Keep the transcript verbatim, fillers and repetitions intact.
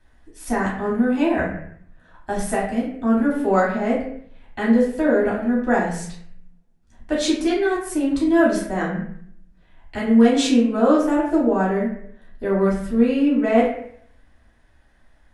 sat on her hair, a second on her forehead, and a third on her breast. But she did not seem to notice them. And when she rose out of the water, there were three red